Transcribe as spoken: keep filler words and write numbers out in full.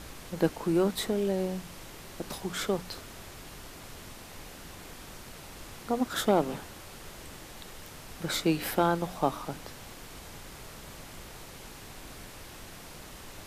הדקויות של התחושות. גם עכשיו, בשאיפה הנוכחת.